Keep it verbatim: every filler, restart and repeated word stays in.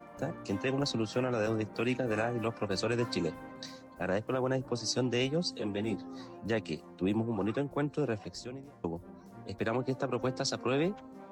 que entrega una solución a la deuda histórica de las y los profesores de Chile. Agradezco la buena disposición de ellos en venir, ya que tuvimos un bonito encuentro de reflexión y diálogo. Esperamos que esta propuesta se apruebe